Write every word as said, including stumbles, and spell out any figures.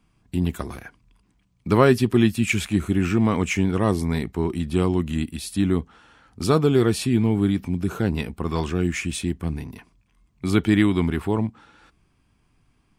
и Николая. Два эти политических режима, очень разные по идеологии и стилю, задали России новый ритм дыхания, продолжающийся и поныне. За периодом реформ